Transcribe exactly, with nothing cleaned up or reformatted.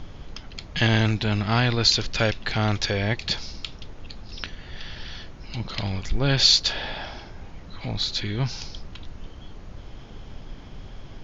and an iList of type contact. We'll call it list equals to